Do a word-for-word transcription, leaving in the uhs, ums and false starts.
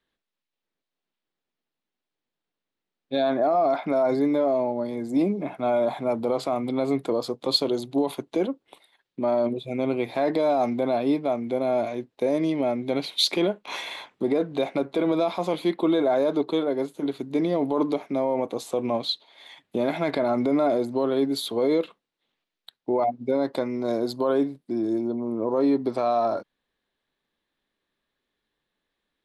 يعني اه احنا عايزين نبقى مميزين. احنا احنا الدراسة عندنا لازم تبقى ستاشر اسبوع في الترم. ما مش هنلغي حاجة، عندنا عيد عندنا عيد تاني ما عندناش مشكلة. بجد احنا الترم ده حصل فيه كل الأعياد وكل الأجازات اللي في الدنيا وبرضه احنا هو ما تأثرناش. يعني احنا كان عندنا أسبوع العيد الصغير، وعندنا كان أسبوع العيد اللي من قريب بتاع